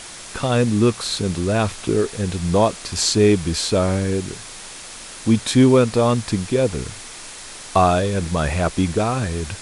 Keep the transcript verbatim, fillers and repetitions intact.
kind looks and laughter, and naught to say beside. We two went on together, I and my happy guide.